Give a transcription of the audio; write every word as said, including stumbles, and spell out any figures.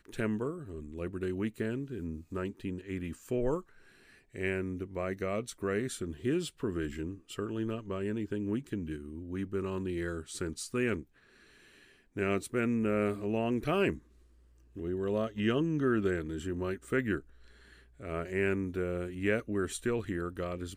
September on Labor Day weekend in nineteen eighty-four. And by God's grace and His provision, certainly not by anything we can do, we've been on the air since then. Now, it's been uh, a long time. We were a lot younger then, as you might figure. Uh, and uh, yet we're still here. God has